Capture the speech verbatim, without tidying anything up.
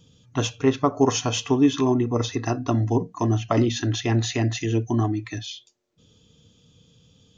Després va cursar estudis a la Universitat d'Hamburg, on es va llicenciar en ciències econòmiques.